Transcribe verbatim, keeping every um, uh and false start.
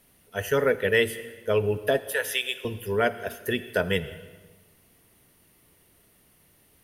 Això requereix que el voltatge sigui controlat estrictament.